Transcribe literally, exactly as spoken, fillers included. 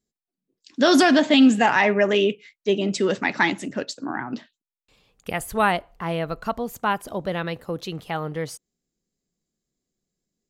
those are the things that I really dig into with my clients and coach them around. Guess what? I have a couple spots open on my coaching calendars.